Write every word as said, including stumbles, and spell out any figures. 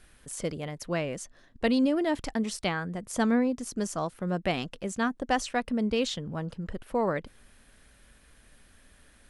the city and its ways, but he knew enough to understand that summary dismissal from a bank is not the best recommendation one can put forward.